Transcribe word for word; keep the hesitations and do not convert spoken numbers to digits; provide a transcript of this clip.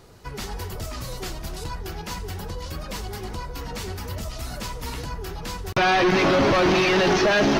Bad nigga bug me in a test.